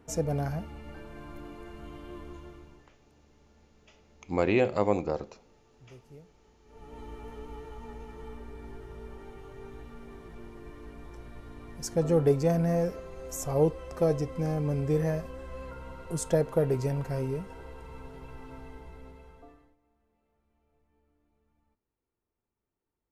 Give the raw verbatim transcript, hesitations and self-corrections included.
से बना है। Maria Avantgarde। देखिए इसका जो डिजाइन है साउथ का जितने मंदिर है उस टाइप का डिजाइन का है ये।